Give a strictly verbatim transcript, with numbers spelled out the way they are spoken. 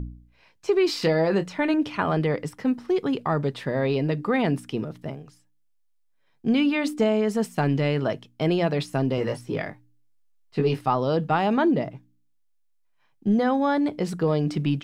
To be sure, the turning calendar is completely arbitrary in the grand scheme of things. New Year's Day is a Sunday like any other Sunday this year, to be followed by a Monday. No one is going to be